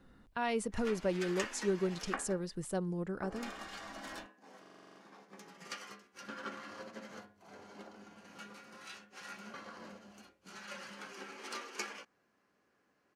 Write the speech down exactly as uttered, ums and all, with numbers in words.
I suppose by your looks you are going to take service with some lord or other?